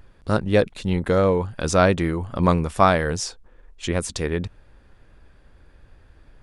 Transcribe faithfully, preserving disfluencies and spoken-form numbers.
Not yet can you go, as I do, among the fires. She hesitated.